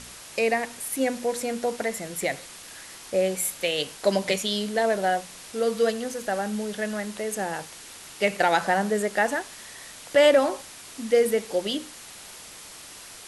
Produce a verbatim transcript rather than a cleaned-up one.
era cien por ciento presencial. Este, como que sí, la verdad, los dueños estaban muy renuentes a que trabajaran desde casa, pero desde COVID